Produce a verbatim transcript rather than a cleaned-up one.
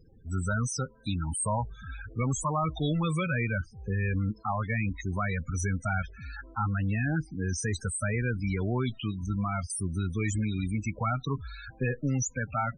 de dança e não só. Vamos falar com uma vareira, um, alguém que vai apresentar amanhã, sexta-feira, dia oito de março de dois mil e vinte e quatro, um espetáculo